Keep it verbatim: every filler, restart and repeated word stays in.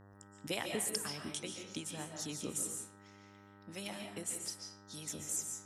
Wer ist eigentlich dieser Jesus? Wer ist Jesus?